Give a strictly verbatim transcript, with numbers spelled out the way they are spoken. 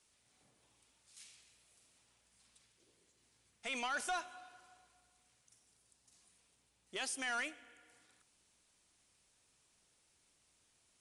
Hey, Martha? Yes, Mary?